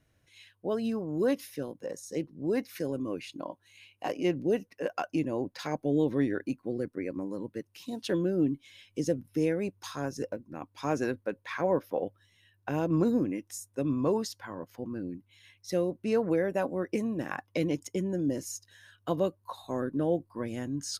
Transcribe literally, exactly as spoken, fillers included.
Well, you would feel this. It would feel emotional. Uh, it would, uh, you know, topple over your equilibrium a little bit. Cancer moon is a very positive, not positive, but powerful uh, moon. It's the most powerful moon. So be aware that we're in that, and it's in the midst of a cardinal grand